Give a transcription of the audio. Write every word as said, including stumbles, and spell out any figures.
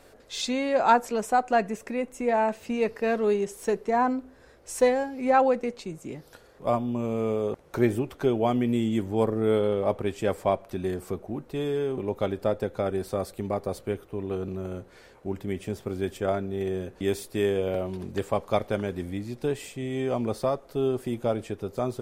și ați lăsat la discreția fiecărui sătean să ia o decizie. Am uh, crezut că oamenii vor uh, aprecia faptele făcute. Localitatea care s-a schimbat aspectul în uh, ultimii cincisprezece ani este, uh, de fapt, cartea mea de vizită și am lăsat uh, fiecare cetățean să